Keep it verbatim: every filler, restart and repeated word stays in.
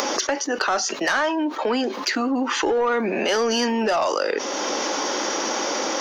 expected to cost nine point two four million dollars.